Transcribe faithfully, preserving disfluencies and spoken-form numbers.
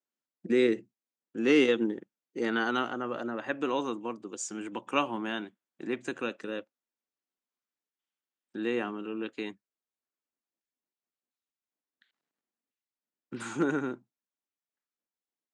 ليه؟ ليه يا ابني؟ يعني انا انا ب- انا بحب القطط برضو، بس مش بكرههم يعني. ليه بتكره الكلاب؟ ليه عملوا لك ايه؟